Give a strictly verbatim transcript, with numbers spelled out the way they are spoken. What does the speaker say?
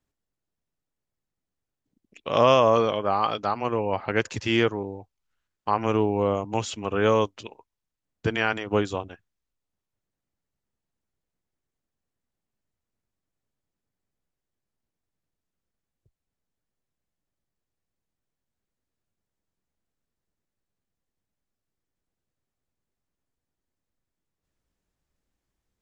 اه، ده ده عملوا حاجات كتير، وعملوا آه، موسم الرياض. الدنيا يعني بايظة هناك.